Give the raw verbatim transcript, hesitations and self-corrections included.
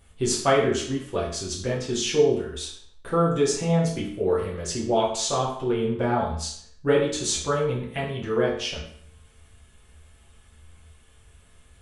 His fighter's reflexes bent his shoulders, curved his hands before him as he walked softly in balance, ready to spring in any direction.